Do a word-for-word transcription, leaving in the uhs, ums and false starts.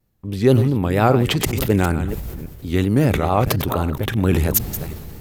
سبزین ہُند معیار وچھِتھ اطمینان ییٚلہ مےٚ راتھ دکانہٕ پیٹھٕ مٔلۍ ہیژ۔